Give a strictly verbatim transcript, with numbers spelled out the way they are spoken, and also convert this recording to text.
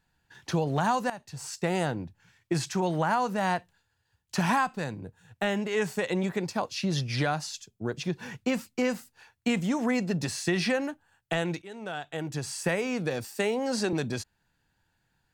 To allow that to stand is to allow that to happen. And if, and you can tell she's just ripped. She goes, if, if, if you read the decision and in the, and to say the things in the decision,